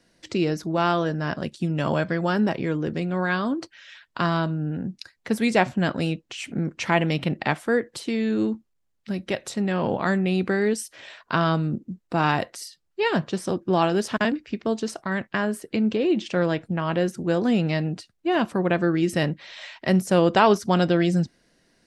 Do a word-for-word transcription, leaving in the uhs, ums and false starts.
as well, in that, like, you know, everyone that you're living around. Um, because we definitely tr- try to make an effort to like get to know our neighbors. Um, but yeah, just a lot of the time people just aren't as engaged or like not as willing, and yeah, for whatever reason. And so that was one of the reasons